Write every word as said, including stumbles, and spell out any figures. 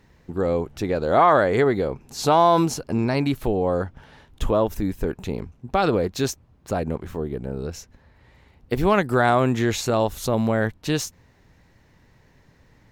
grow together. All right, here we go. Psalms ninety-four, twelve through thirteen. By the way, just side note before we get into this. If you want to ground yourself somewhere, just